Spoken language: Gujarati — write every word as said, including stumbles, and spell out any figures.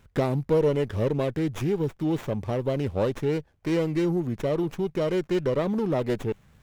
કામ પર અને ઘર માટે જે વસ્તુઓ સંભાળવાની હોય છે તે અંગે હું વિચારું છું ત્યારે તે ડરામણું લાગે છે.